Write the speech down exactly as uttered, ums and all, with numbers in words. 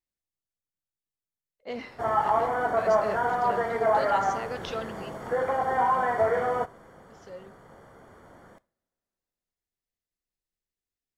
É, mas, é, portanto, toda a saga de John Wick. A sério.